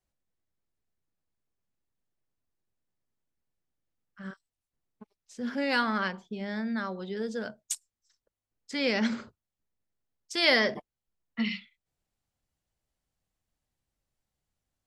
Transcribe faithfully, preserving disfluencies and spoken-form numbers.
啊，这样啊，天呐，我觉得这这也这也，哎，